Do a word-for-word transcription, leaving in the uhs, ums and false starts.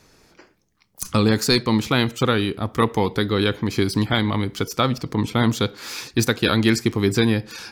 Ale jak sobie pomyślałem wczoraj a propos tego, jak my się z Michałem mamy przedstawić, to pomyślałem, że jest takie angielskie powiedzenie